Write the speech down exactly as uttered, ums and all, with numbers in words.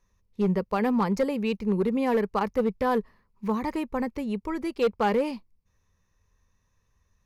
இந்த பணம் அஞ்சலை வீட்டின் உரிமையாளர் பார்த்துவிட்டால் வாடகை பணத்தை இப்பொழுதே கேட்பாரே!